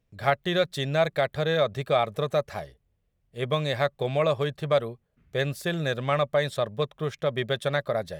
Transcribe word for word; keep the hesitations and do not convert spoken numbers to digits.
ଘାଟିର ଚିନାର୍ କାଠରେ ଅଧିକ ଆର୍ଦ୍ରତା ଥାଏ, ଏବଂ ଏହା କୋମଳ ହୋଇଥିବାରୁ ପେନ୍‌ସିଲ୍ ନିର୍ମାଣ ପାଇଁ ସର୍ବୋତ୍କୃଷ୍ଟ ବିବେଚନା କରାଯାଏ ।